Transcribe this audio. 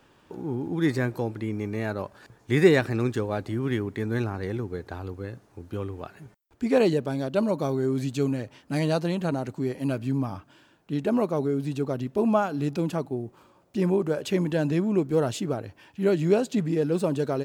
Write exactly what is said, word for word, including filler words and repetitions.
ဥပဒေချမ်းကော်မတီအနေနဲ့ကတော့၄၀ရာခိုင်နှုန်းကျော်ကဒီဥပဒေကိုတင်သွင်းလာတယ်လို့ပဲဒါလိုပဲဟိုပြောလို့ပါတယ်ပြီးခဲ့တဲ့ရက်ပိုင်းကတပ်မတော်ကာကွယ်ရေးဦးစီးချုပ်နဲ့နိုင်ငံခြားသတင်းဌာနတစ်ခုရဲ့အင်တာဗျူးမှာဒီတပ်မတော်ကာကွယ်ရေးဦးစီးချုပ်ကဒီပုံမှန်၄၃၆ကိုပြင်ဖို့အတွက်အချိန်မတန်သေးဘူးလို့ပြောတာရှိပါတယ်ဒီတော့ U S T B ရဲ့လှုပ်ဆောင်ချက်ကလည်း